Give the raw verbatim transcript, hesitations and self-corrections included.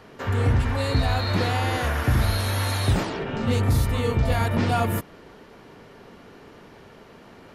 Dirty when I bad. Niggas still got enough.